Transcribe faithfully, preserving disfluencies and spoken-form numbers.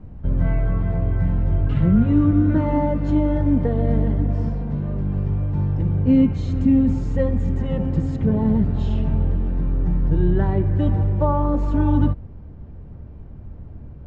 Can you imagine that? An itch too sensitive to scratch, the light that falls through the